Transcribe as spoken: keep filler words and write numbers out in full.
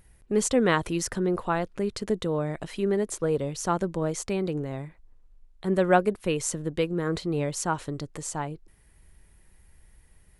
Mister Matthews, coming quietly to the door a few minutes later, saw the boy standing there, and the rugged face of the big mountaineer softened at the sight.